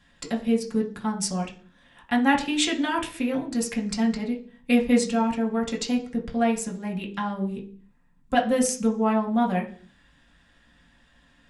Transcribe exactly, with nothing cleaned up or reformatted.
of his good consort, and that he should not feel discontented if his daughter were to take the place of Lady Aoi. But this the royal mother